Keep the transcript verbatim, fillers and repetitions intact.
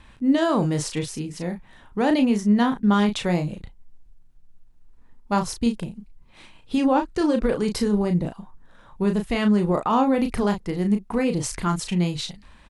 "No, Mister Caesar, running is not my trade." While speaking, he walked deliberately to the window, where the family were already collected in the greatest consternation.